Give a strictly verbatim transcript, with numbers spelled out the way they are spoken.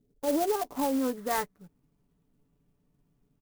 I will not tell you exactly.